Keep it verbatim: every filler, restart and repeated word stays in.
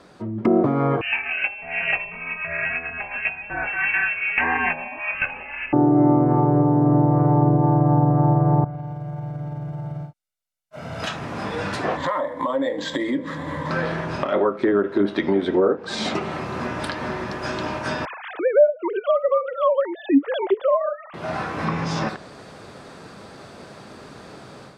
Hi, my name's Steve. I work here at Acoustic Music Works.